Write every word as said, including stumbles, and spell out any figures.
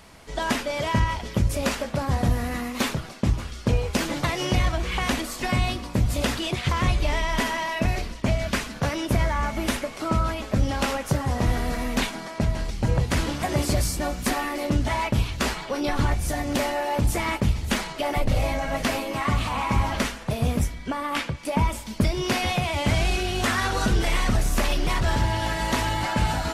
Thought that I could take the burn. I never had the strength to take it higher, until I reached the point of no return. And there's just no turning back when your heart's under attack. Gonna give everything I have, it's my destiny.